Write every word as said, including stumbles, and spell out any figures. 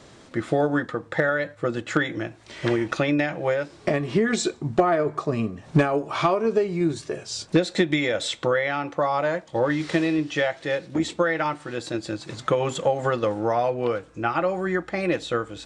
before we prepare it for the treatment. And we clean that with. And here's BioClean. Now, how do they use this? This could be a spray-on product, or you can inject it. We spray it on for this instance. It goes over the raw wood, not over your painted surface.